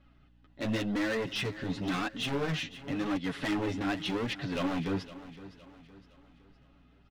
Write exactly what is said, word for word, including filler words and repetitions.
and then marry a chick who's not Jewish, and then like your family's not Jewish because it only goes